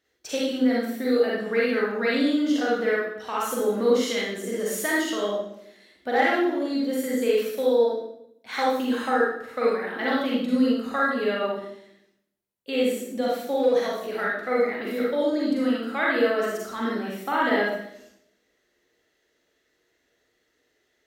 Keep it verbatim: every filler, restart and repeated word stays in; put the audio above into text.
taking them through a greater range of their possible motions is essential, but I don't believe this is a full healthy heart program. I don't think doing cardio is the full healthy heart program. If you're only doing cardio as it's commonly thought of,